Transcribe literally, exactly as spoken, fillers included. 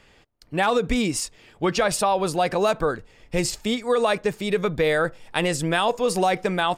Now the beast, which I saw, was like a leopard. His feet were like the feet of a bear, and his mouth was like the mouth